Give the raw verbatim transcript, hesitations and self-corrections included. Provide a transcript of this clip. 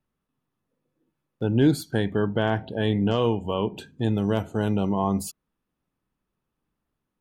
The newspaper backed a "no" vote in the referendum on